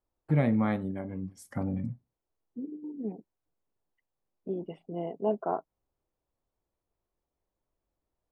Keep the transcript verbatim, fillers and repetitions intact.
くらい前になるんですかね。うん、いいですね。なんか、